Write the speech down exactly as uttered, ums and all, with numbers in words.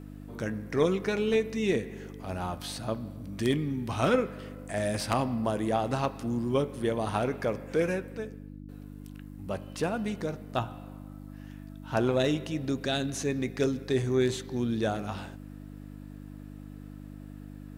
Control कर लेती है और आप सब दिन भर ऐसा मर्यादा पूर्वक व्यवहार करते रहते। बच्चा भी करता। हलवाई की दुकान से निकलते हुए स्कूल जा रहा है,